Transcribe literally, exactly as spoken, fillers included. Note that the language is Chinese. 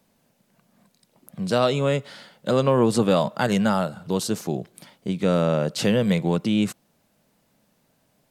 你知道，因为 Eleanor Roosevelt 艾琳娜罗斯福，一个前任美国第一